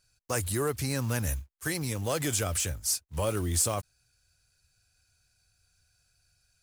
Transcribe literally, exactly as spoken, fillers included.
Like European linen, premium luggage options, buttery soft